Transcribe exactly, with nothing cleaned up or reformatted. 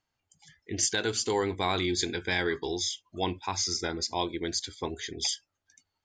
Instead of storing values into variables, one passes them as arguments to functions.